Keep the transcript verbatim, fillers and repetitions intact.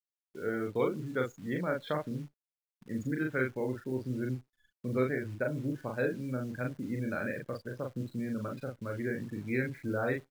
äh, sollten sie das jemals schaffen, ins Mittelfeld vorgestoßen sind und sollte er sich dann gut verhalten, dann kann sie ihn in eine etwas besser funktionierende Mannschaft mal wieder integrieren. Vielleicht